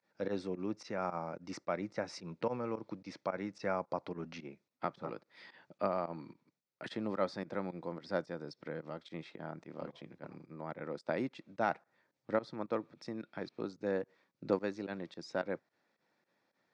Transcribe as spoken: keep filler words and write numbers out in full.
rezoluția, dispariția simptomelor cu dispariția patologiei. Absolut. Da? Um, și nu vreau să intrăm în conversația despre vaccin și antivaccin, că nu are rost aici, dar vreau să mă întorc puțin, ai spus de dovezile necesare